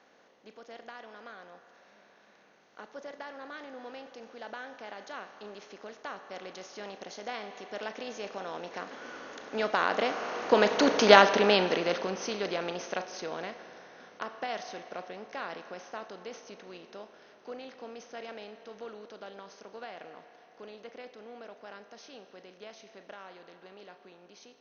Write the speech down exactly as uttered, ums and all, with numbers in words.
di poter dare una mano, a poter dare una mano in un momento in cui la banca era già in difficoltà per le gestioni precedenti, per la crisi economica. Mio padre, come tutti gli altri membri del Consiglio di amministrazione, ha perso il proprio incarico, è stato destituito con il commissariamento voluto dal nostro governo, con il decreto numero quarantacinque del dieci febbraio del duemilaquindici,